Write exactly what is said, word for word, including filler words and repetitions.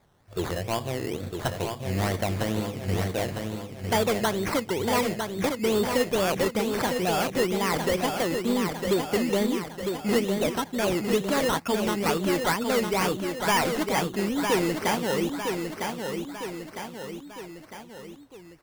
Tôi sẽ có cái khắc phục ngay trong cái thời gian tới. Tại đồng bằng sông Cửu Long, đất đê cơ đè để tránh sạt lở thường là giải pháp tự nhiên được tính đến. Nhưng những giải pháp này được cho là không mang lại hiệu quả lâu dài và rất lãng phí từ xã hội.